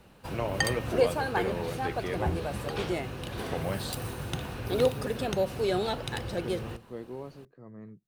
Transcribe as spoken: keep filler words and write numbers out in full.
No, no lo he jugado. 우리 처음 많이 생각보다 많이 봤어, 그지? ¿Cómo es? 요 그렇게 먹고 영화 저기. El juego básicamente